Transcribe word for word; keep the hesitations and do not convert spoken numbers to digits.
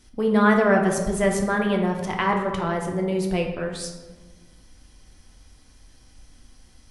We neither of us possess money enough to advertise in the newspapers.